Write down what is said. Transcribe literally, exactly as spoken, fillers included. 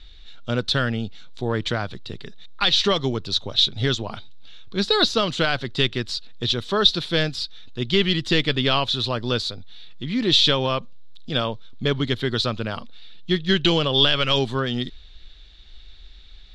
an attorney for a traffic ticket? I struggle with this question. Here's why. Because there are some traffic tickets, it's your first offense, they give you the ticket, the officer's like, listen, if you just show up, you know, maybe we can figure something out. You're, you're doing eleven over and you